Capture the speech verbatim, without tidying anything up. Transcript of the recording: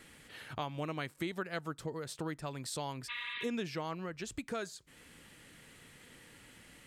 Um, one of my favorite ever to- storytelling songs in the genre, just because